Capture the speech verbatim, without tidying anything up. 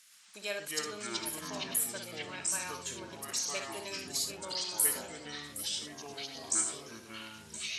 Bu yaratıcılığının yüksek olması da benim bayağı hoşuma gitmişti. Beklenenin dışında olması. Beklenenin dışında olması.